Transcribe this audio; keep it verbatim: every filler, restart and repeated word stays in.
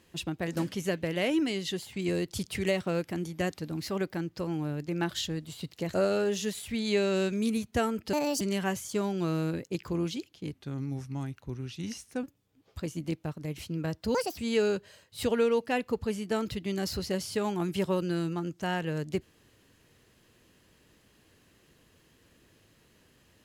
Je m'appelle donc Isabelle Heim et je suis euh, titulaire euh, candidate donc, sur le canton euh, des Marches du Sud-Quercy. Euh, je suis euh, militante de Génération euh, écologique, qui est un mouvement écologiste présidé par Delphine Batho. Je suis euh, sur le local coprésidente d'une association environnementale des